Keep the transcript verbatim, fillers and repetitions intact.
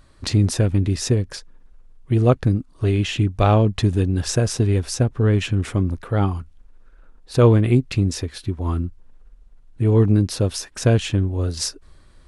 nineteen seventy-six, reluctantly she bowed to the necessity of separation from the crown. So in eighteen sixty-one, the ordinance of succession was